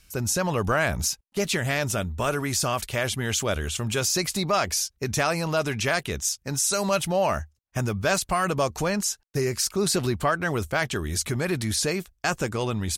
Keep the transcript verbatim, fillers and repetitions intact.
than similar brands. Get your hands on buttery soft cashmere sweaters from just sixty bucks, Italian leather jackets, and so much more. And the best part about Quince, they exclusively partner with factories committed to safe, ethical, and responsible